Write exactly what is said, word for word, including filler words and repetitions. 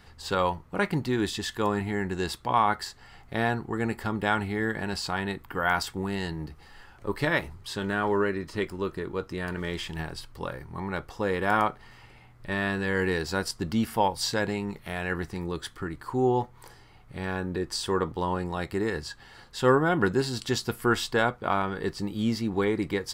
So what I can do is just go in here into this box, and we're going to come down here and assign it grass wind. Okay, so now we're ready to take a look at what the animation has to play. I'm going to play it out, and there it is. That's the default setting, and everything looks pretty cool, and it's sort of blowing like it is. So remember, this is just the first step. Um, it's an easy way to get